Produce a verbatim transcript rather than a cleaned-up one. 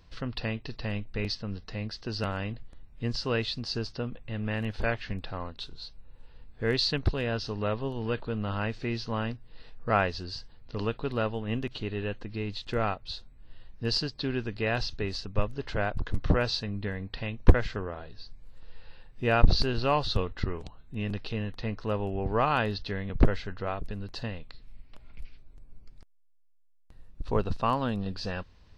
from tank to tank based on the tank's design, insulation system, and manufacturing tolerances. Very simply, as the level of the liquid in the high phase line rises, the liquid level indicated at the gauge drops. This is due to the gas space above the trap compressing during tank pressure rise. The opposite is also true. The indicated tank level will rise during a pressure drop in the tank. For the following example,